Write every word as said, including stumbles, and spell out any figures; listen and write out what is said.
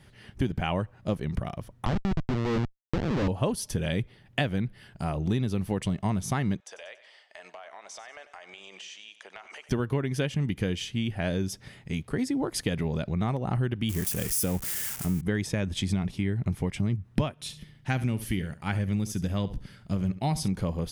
through the power of improv. I'm your solo host today, Evan. Uh, Lynn is unfortunately on assignment today. And by on assignment, I mean she could not make the recording session because she has a crazy work schedule that will not allow her to be here today. So I'm very sad that she's not here, unfortunately. But have no fear. I have enlisted the help of an awesome co-host